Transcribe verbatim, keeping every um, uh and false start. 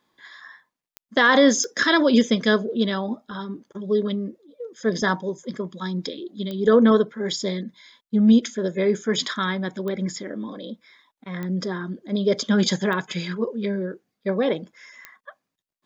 that is kind of what you think of, you know, um, probably when, for example, think of blind date. You know, you don't know the person, you meet for the very first time at the wedding ceremony, and um, and you get to know each other after your your your wedding.